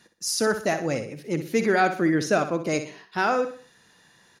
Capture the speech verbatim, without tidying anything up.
surf that wave and figure out for yourself, okay, how